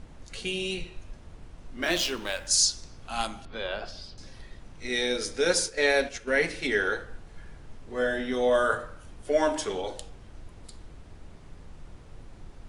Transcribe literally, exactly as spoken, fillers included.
key measurements on this is this edge right here where your form tool